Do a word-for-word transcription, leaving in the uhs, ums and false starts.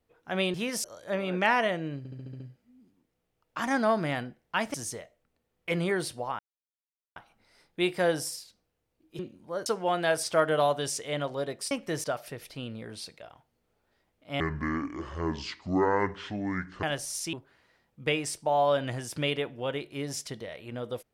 I mean, he's, I mean, Madden, I don't know, man. I think this is it. And here's why. Because he's the one that started all this analytics. I think this stuff fifteen years ago. And, and it has gradually kind of seen baseball and has made it what it is today. You know, the